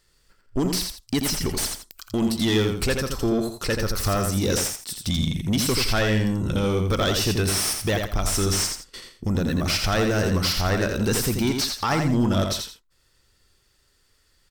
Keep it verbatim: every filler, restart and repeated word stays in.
Und ihr zieht los. Und ihr klettert hoch, klettert quasi erst die nicht so steilen äh, Bereiche des Bergpasses und dann immer steiler, immer steiler. Und es vergeht ein Monat.